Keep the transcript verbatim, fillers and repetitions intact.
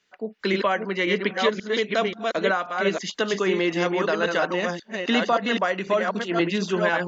आपको clip art में जाइए, पिक्चर्स में, तब अगर आपके सिस्टम में कोई इमेज है वो डालना चाहते हैं, क्लिप आर्ट में बाय डिफॉल्ट कुछ इमेजेस जो है